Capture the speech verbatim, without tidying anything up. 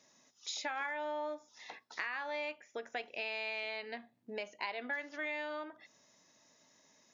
Charles, Alex, looks like in Miss Edinburgh's room.